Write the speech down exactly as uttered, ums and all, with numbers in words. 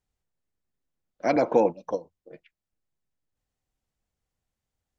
Ah, d'accord, d'accord. Oui.